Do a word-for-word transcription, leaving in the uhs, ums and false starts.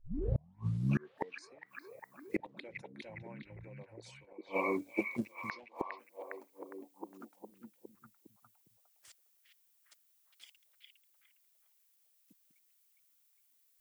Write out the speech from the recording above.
Et donc là, tu as clairement une longueur d'avance sur euh, beaucoup, beaucoup de gens.